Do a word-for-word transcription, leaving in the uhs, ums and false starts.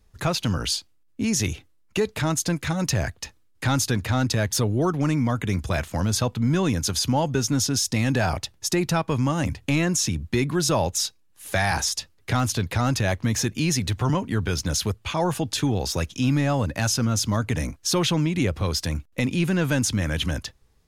Customers. Easy. Get Constant Contact. Constant Contact's award-winning marketing platform has helped millions of small businesses stand out, stay top of mind, and see big results fast. Constant Contact makes it easy to promote your business with powerful tools like email and S M S marketing, social media posting, and even events management.